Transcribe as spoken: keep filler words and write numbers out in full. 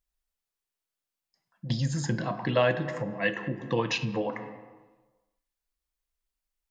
Diese sind abgeleitet vom althochdeutschen Wort